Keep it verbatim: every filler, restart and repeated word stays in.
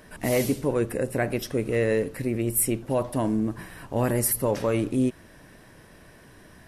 Edipovoj tragičkoj krivici, potom Orestovoj i